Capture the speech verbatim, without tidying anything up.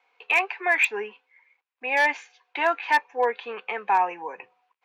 And commercially, Meera still kept working in Bollywood.